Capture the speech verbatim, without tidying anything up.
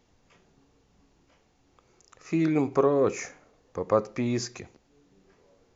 фильм прочь по подписке